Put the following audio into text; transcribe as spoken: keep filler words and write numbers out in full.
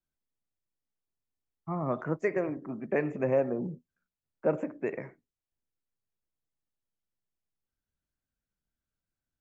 हाँ, खर्चे का टेंशन है नहीं, कर सकते हैं।